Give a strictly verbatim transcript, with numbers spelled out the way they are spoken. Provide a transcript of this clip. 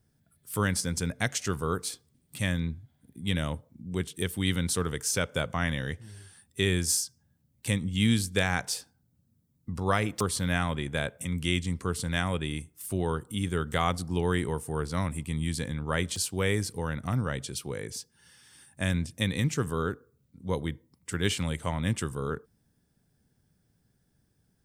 For instance, an extrovert can, you know, which if we even sort of accept that binary, mm-hmm. is can use that bright personality, that engaging personality for either God's glory or for his own. He can use it in righteous ways or in unrighteous ways. And an introvert, what we traditionally call an introvert,